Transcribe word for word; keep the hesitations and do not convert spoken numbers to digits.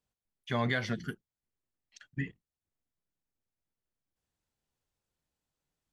qui engage notre... Mais